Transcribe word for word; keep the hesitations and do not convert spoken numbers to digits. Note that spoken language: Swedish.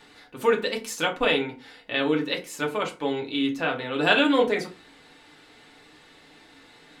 Då får du lite extra poäng och lite extra försprång i tävlingen. Och det här är någonting som